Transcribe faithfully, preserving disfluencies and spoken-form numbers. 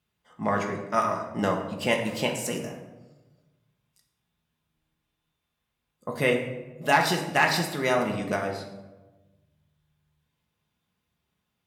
Marjorie, uh-uh, no, you can't, you can't say that. Okay? That's just, that's just the reality, you guys.